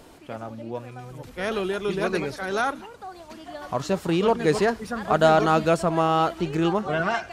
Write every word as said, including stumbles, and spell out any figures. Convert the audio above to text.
Cara buang ini. Oke, lu lihat lu lihat dengan Skylar. Harusnya free load guys ya. Ada naga sama Tigreal mah.